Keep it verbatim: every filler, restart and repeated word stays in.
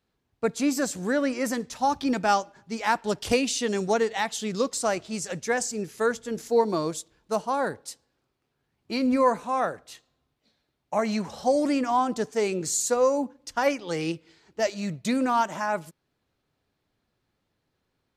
But Jesus really isn't talking about the application and what it actually looks like. He's addressing first and foremost the heart. In your heart, are you holding on to things so tightly that you do not have